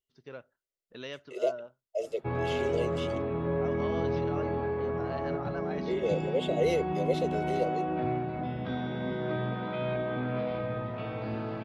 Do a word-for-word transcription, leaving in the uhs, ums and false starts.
تفتكرها اللي هي بتبقى قصدك جي اي جي؟ اه جي اي. انا معلقه معايا جي ايه يا باشا؟ عيب يا باشا، ده دي لعبتي.